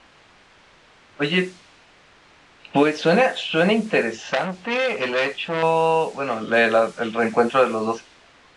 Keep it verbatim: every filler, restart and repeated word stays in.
Oye, pues suena, suena interesante el hecho, bueno, la- la- el reencuentro de los dos